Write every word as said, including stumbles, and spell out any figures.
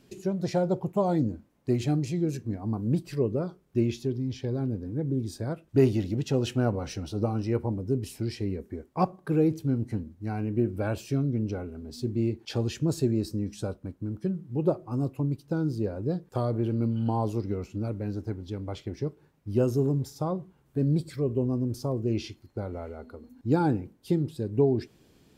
Dışarıda kutu aynı. Değişen bir şey gözükmüyor ama mikroda değiştirdiğin şeyler nedeniyle bilgisayar beygir gibi çalışmaya başlıyor. Mesela daha önce yapamadığı bir sürü şey yapıyor. Upgrade mümkün. Yani bir versiyon güncellemesi, bir çalışma seviyesini yükseltmek mümkün. Bu da anatomikten ziyade, tabirimi mazur görsünler, benzetebileceğim başka bir şey yok, yazılımsal ve mikro donanımsal değişikliklerle alakalı. Yani kimse doğuş